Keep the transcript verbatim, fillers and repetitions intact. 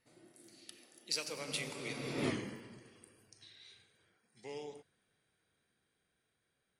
I za to Wam dziękuję. Bo